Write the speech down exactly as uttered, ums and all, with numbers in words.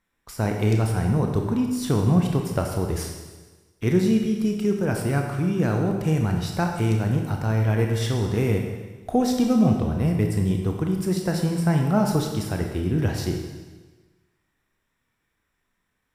国際映画祭の独立賞の一つだそうです。エルジービーティーキュー プラスやクイアをテーマにした映画に与えられる賞で、公式部門とはね、別に独立した審査員が組織されているらしい。